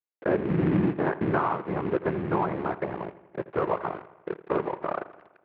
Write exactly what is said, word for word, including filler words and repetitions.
that ad nauseum that's annoying my family. It's TurboCon. It's TurboCon.